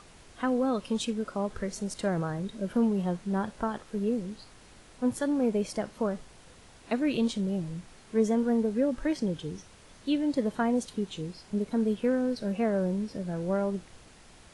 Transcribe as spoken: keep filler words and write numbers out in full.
How well can she recall persons to our mind, of whom we have not thought for years, when suddenly they step forth, every inch a man, resembling the real personages, even to the finest features, and become the heroes or heroines of our world